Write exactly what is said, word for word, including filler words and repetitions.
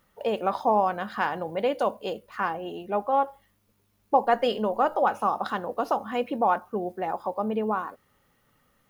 เอกละครน่ะค่ะ หนูไม่ได้จบเอกไทย แล้วก็ปกติหนูก็ตรวจสอบอะค่ะ หนูก็ส่งให้พี่บอส approve แล้ว เขาก็ไม่ได้ว่า